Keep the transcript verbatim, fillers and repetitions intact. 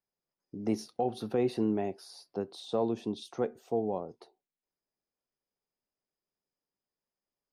This observation makes the solution straightforward.